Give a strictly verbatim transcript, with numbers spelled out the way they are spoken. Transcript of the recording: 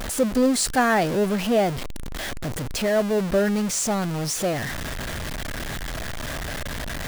the blue sky overhead, but the terrible burning sun was there.